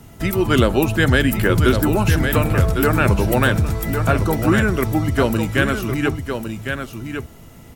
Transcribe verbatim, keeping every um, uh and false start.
De la Voz de América, de desde Washington, de América, Leonardo Bonet. Al concluir en República Dominicana su gira